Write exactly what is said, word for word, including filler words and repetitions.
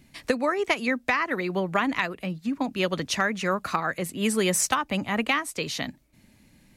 The worry that your battery will run out and you won't be able to charge your car as easily as stopping at a gas station.